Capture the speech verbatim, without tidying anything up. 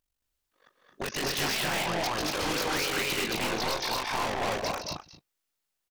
With his giant horns, those created the world of Power Robot.